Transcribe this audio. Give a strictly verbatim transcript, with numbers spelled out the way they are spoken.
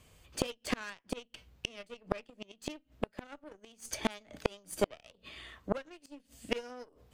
take time, take, you know, take a break if you need to, but come up with at least ten things today. What makes you feel